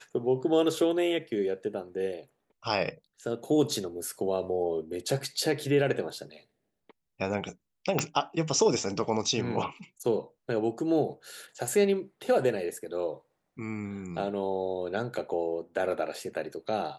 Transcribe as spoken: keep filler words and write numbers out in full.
僕もあの少年野球やってたんで、はい。そのコーチの息子はもうめちゃくちゃキレられてましたね。いや、なんか、なんか、あ、やっぱそうですね、どこのチームも。うん。そう。なんか僕もさすがに手は出ないですけど、うーん。あのーなんかこう、ダラダラしてたりとか、